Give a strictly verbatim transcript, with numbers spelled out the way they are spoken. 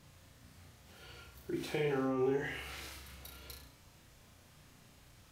retainer on there.